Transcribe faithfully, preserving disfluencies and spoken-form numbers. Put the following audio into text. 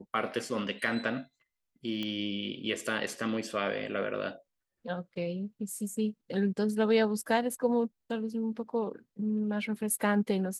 partes donde cantan y, y está, está muy suave, la verdad. Ok, sí, sí. Entonces lo voy a buscar. Es como tal vez un poco más refrescante, no sé.